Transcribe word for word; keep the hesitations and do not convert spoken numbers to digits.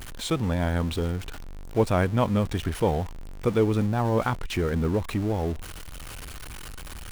Suddenly I observed, what I had not noticed before, that there was a narrow aperture in the rocky wall.